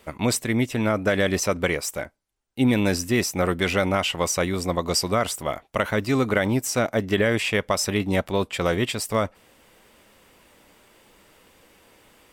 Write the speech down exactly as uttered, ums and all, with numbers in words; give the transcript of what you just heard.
мы стремительно отдалялись от Бреста. Именно здесь, на рубеже нашего союзного государства, проходила граница, отделяющая последний оплот человечества